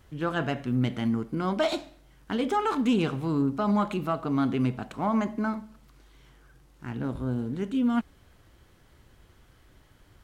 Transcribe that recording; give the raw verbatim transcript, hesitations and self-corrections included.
J'aurais bien pu mettre un autre nom. Ben, allez donc leur dire, vous. Pas moi qui va commander mes patrons maintenant. Alors, euh, le dimanche,